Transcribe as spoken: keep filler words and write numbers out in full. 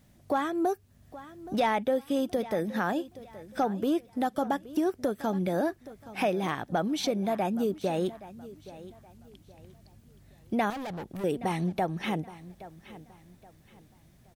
quá mức. Và đôi khi tôi tự hỏi, không biết nó có bắt chước tôi không nữa, hay là bẩm sinh nó đã như vậy. Nó là một người bạn đồng hành.